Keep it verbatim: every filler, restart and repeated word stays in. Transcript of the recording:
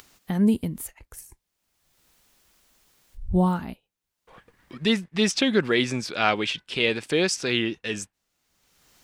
and the insects. Why? There's, there's two good reasons uh, we should care. The first is